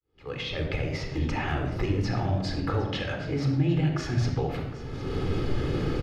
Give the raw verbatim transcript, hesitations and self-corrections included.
A showcase into how theatre arts and culture is made accessible.